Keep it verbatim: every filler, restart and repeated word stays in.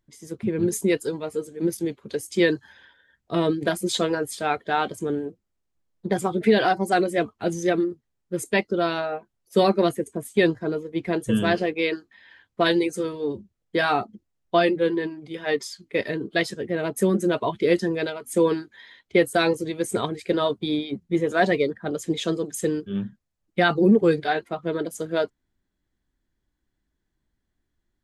dieses, okay, wir müssen jetzt irgendwas, also wir müssen wie protestieren. Ähm, das ist schon ganz stark da, dass man, das auch viele halt einfach sagen, dass sie haben, also sie haben Respekt oder Sorge, was jetzt passieren kann. Also wie kann es jetzt mhm. weitergehen? Vor allen Dingen so, ja, Freundinnen, die halt ge- gleiche Generation sind, aber auch die älteren Generationen, die jetzt sagen, so, die wissen auch nicht genau, wie, wie es jetzt weitergehen kann. Das finde ich schon so ein bisschen, mhm. ja, beunruhigend einfach, wenn man das so hört.